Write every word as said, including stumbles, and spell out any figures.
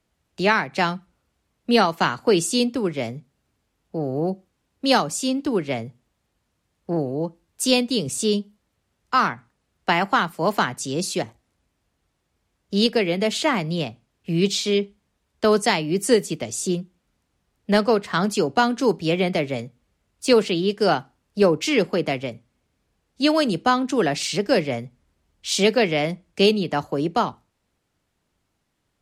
第二章，妙法会心度人。五、妙心度人。五、坚定心。二、白话佛法节选。一个人的善念、愚痴，都在于自己的心。能够长久帮助别人的人，就是一个有智慧的人。因为你帮助了十个人，十个人给你的回报。